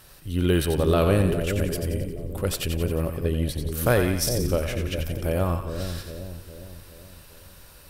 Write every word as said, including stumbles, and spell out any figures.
you lose all the low end, which makes me question whether or not they're using phase inversion, which I think they are.